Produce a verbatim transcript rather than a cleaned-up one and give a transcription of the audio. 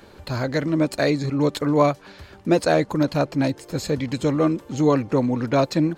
ተሃገርነ መጻኢ ዝህልዎ ጽልዋ መጻኢ ኩነታት ናይቲ ተሰዲድ ዘሎን ዝወልዶም ውሉዳትን